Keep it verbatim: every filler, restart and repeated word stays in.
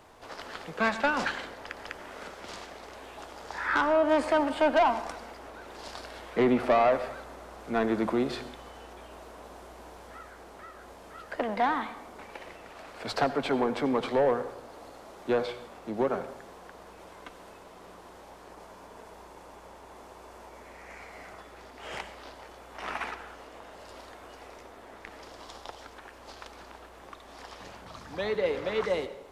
You passed out. How did his temperature go? eighty-five, ninety degrees. You could have died. If his temperature went too much lower, yes, he would have. Mayday, mayday.